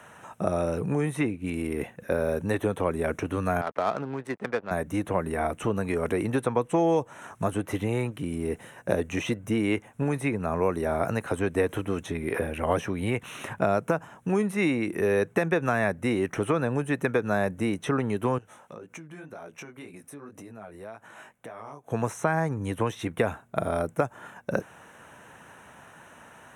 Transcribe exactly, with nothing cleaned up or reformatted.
문제기 네트워크리아 주도나다 문제 때문에 디토리아 주는 게 인도 전부 맞아 드링기 주시디 문제기 나로리아 아니 가져 대투도지 라슈이 다 문제 때문에 디 조선의 문제 때문에 디 칠륜이도 주변다 주비기 지로 디나리아 가 고모산 니도 쉽게 다